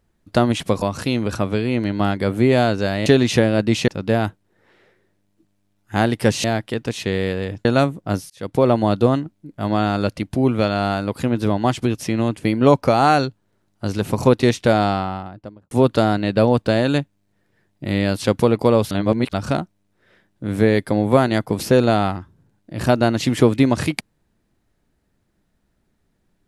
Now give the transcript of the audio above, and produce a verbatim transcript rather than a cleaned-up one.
אותם משפחות, אחים וחברים עם הגביע, זה היה שלי שהרדי שאתה יודע, היה לי קשה הקטע שאליו, אז שפו למועדון, גם על הטיפול, ולוקחים את זה ממש ברצינות, ואם לא קהל, אז לפחות יש את המחוות הנהדרות האלה, אז שפו לכל העושים במקלחה, וכמובן יעקב סלע, אחד האנשים שעובדים הכי